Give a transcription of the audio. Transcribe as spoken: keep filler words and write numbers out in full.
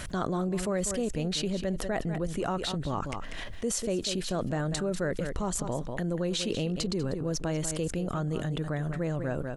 Not long before escaping, she had been threatened with the auction block. This fate she felt bound to avert if possible, and the way she aimed to do it was by escaping on the Underground Railroad.